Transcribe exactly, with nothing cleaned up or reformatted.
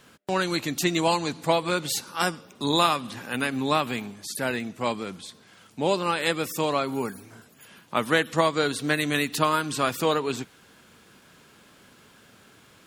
This morning we continue on with Proverbs. I've loved and I'm loving studying Proverbs more than I ever thought I would. I've read Proverbs many, many times. I thought it was